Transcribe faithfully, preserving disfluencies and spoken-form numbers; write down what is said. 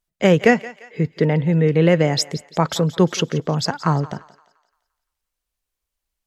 Eikö? Hyttynen hymyili leveästi paksun tupsupiponsa alta.